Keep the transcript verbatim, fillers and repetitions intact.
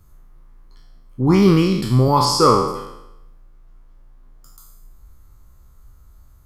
We need more soap.